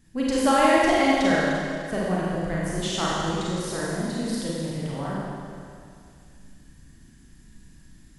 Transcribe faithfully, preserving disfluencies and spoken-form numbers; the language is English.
"We desire to enter," said one of the princes sharply to a servant who stood near the door.